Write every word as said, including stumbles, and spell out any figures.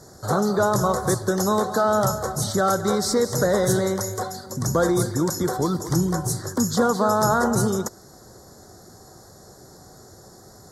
हंगामा फितनों का शादी से पहले, बड़ी ब्यूटीफुल थी जवानी।